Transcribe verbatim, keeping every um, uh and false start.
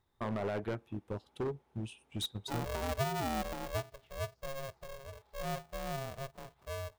à Malaga puis Porto, juste, juste comme ça.